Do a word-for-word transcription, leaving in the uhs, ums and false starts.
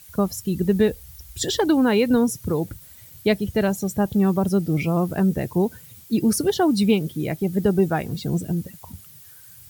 Kowski, gdyby przyszedł na jedną z prób, jakich teraz ostatnio bardzo dużo w em deku, i usłyszał dźwięki, jakie wydobywają się z em deku?